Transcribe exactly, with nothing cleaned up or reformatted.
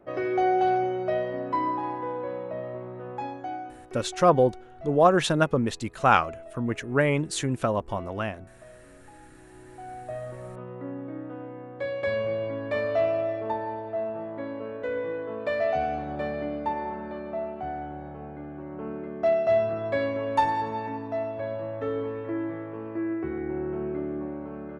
Thus troubled, the water sent up a misty cloud, from which rain soon fell upon the land.